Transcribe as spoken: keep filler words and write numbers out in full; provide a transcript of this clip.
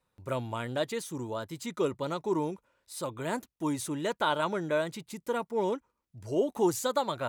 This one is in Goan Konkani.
ब्रह्मांडाचे सुरवातीची कल्पना करूंक सगळ्यांत पयसुल्ल्या तारामंडळाचीं चित्रां पळोवन भोव खोस जाता म्हाका.